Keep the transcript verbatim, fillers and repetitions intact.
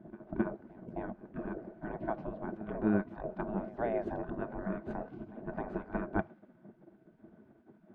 you know, running castles with the books and double O threes and eleven rigs and, and things like that. But